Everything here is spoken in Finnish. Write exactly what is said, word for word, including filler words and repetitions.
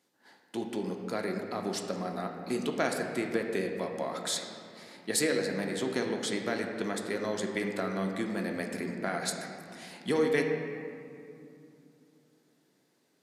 Tutun Karin avustamana lintu päästettiin veteen vapaaksi. Ja siellä se meni sukelluksiin välittömästi ja nousi pintaan noin kymmenen metrin päästä. Joi vettä.